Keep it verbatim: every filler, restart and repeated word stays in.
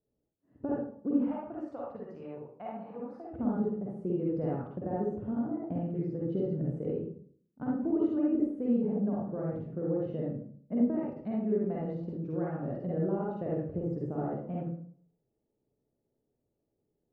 But we had put a stop to the deal and had also planted a seed of doubt about his partner Andrew's legitimacy. Unfortunately, the seed had not grown to fruition. In fact, Andrew had managed to drown it in a large vat of pesticide and